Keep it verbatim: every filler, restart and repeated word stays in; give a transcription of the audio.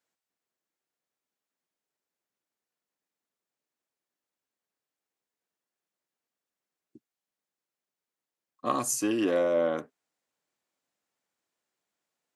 Ah, sei, eh